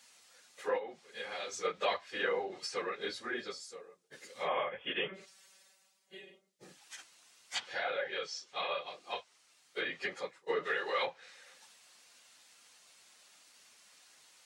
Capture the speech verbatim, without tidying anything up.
probe. It has a dark field. It's really just ceramic uh, heating, heating pad, I guess. Uh, up, but you can control it very well.